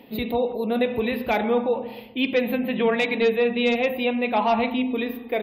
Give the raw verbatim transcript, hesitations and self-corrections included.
हो उन्होंने पुलिस कर्मियों को ई पेंशन से जोड़ने के निर्देश दिए हैं। सीएम ने कहा है कि पुलिस